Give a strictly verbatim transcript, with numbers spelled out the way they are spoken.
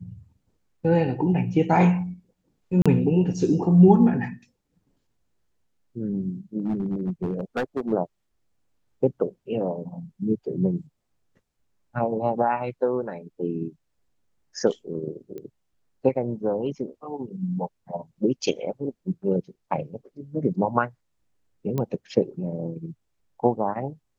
cho nên là cũng đành chia tay. Nhưng mình cũng thật sự cũng không muốn bạn ạ. Ừ, ừ, thì nói chung là cái tuổi uh, như tụi mình hai hai ba hai tư này thì sự cái ranh giới giữa một uh, đứa trẻ với một người trưởng thành nó cũng rất là mong manh. Nếu mà thực sự là cô gái